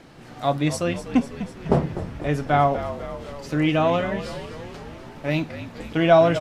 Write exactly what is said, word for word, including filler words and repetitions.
obviously, is about three dollars. I think three dollars